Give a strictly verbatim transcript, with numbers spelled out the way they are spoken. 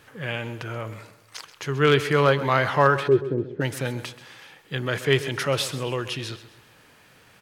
and um, to really feel like my heart has been strengthened in my faith and trust in the Lord Jesus.